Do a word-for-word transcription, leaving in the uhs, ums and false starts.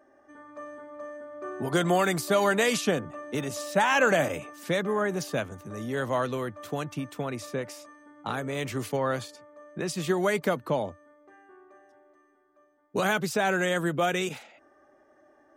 Well, good morning, Sower Nation. It is Saturday, February the seventh, in the year of our Lord, twenty twenty-six. I'm Andrew Forrest. This is your wake-up call. Well, happy Saturday, everybody.